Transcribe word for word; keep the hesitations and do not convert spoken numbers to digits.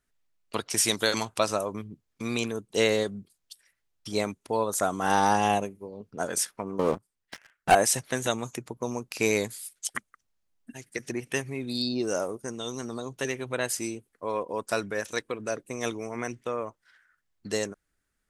porque siempre hemos pasado minu- eh, tiempos amargos, a veces cuando, a veces pensamos tipo como que, ay, qué triste es mi vida, o que no, no me gustaría que fuera así, o, o tal vez recordar que en algún momento